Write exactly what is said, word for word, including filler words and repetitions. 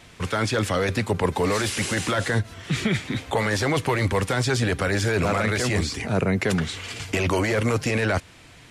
Importancia alfabético por colores, pico y placa. Comencemos por importancia, si le parece, de lo arranquemos, más reciente. Arranquemos. El gobierno tiene la